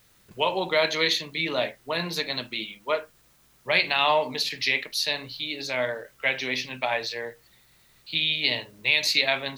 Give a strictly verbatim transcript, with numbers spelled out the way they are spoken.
what will graduation be like? When's it going to be? What? Right now, Mister Jacobson, he is our graduation advisor. He and Nancy Evans,